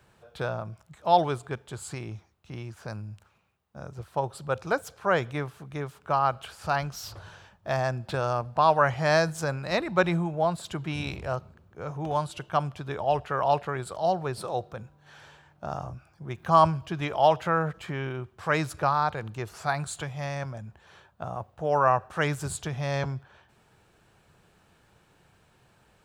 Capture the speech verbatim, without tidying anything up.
Um, always good to see Keith and uh, the folks. But let's pray, give give God thanks, and uh, bow our heads. And anybody who wants to be, uh, who wants to come to the altar, altar is always open. Uh, we come to the altar to praise God and give thanks to Him and uh, pour our praises to Him.